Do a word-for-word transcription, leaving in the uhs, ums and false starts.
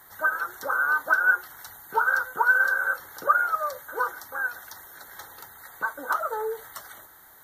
Happy holidays!